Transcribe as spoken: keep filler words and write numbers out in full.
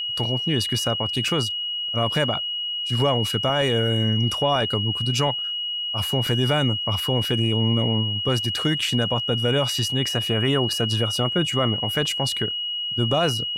ton contenu, est-ce que ça apporte quelque chose? Alors après, bah, tu vois, on fait pareil, euh, nous trois, et comme beaucoup d'autres gens. Parfois, on fait des vannes. Parfois, on fait des, on, on poste des trucs qui n'apportent pas de valeur, si ce n'est que ça fait rire ou que ça divertit un peu, tu vois. Mais en fait, je pense que de base,